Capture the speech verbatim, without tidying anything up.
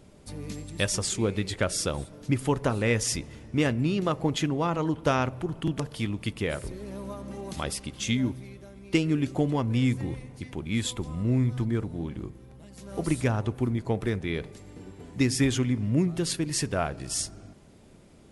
Essa sua dedicação me fortalece, me anima a continuar a lutar por tudo aquilo que quero. Mais que tio, tenho-lhe como amigo e por isto muito me orgulho. Obrigado por me compreender. Desejo-lhe muitas felicidades.